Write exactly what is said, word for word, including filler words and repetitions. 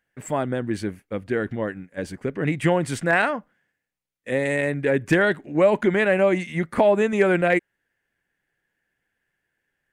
fond memories of, of Derek Martin as a Clipper, and he joins us now. And uh, Derek, welcome in. I know you, you called in the other night.